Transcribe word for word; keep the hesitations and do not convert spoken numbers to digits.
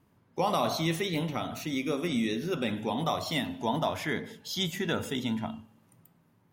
广岛西飞行场是一个位于日本广岛县广岛市西区的飞行场。